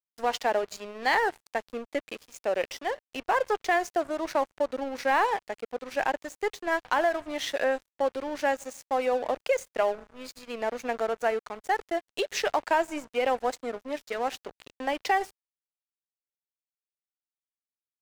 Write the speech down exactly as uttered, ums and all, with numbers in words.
zwłaszcza rodzinne, w takim typie historycznym i bardzo często wyruszał w podróże, takie podróże artystyczne, ale również w podróże ze swoją orkiestrą. Jeździli na różnego rodzaju koncerty i przy okazji zbierał właśnie również dzieła sztuki. Najczęściej